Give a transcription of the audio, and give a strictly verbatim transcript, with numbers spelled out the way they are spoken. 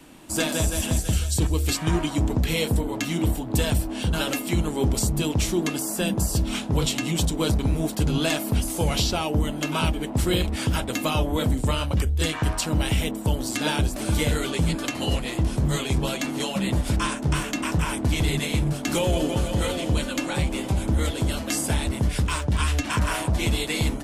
So if it's new to you, prepare for a beautiful death. Not a funeral, but still true in a sense. What you used to has been moved to the left. Before I shower and I'm out of the crib, I devour every rhyme I could think and turn my headphones as loud as they get. Early in the morning, early while you yawning, I, I, I, I get it in, go. Early when I'm writing, early I'm reciting, I, I, I, I get it in.